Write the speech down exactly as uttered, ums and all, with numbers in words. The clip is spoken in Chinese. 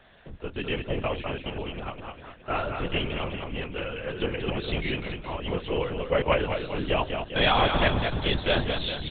的这间碰到全中国银行，那这间银行里面的人没这么幸运，因为所有人都乖乖的吃药。对啊，也是很